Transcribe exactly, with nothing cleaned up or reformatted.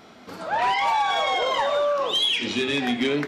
Is it any good?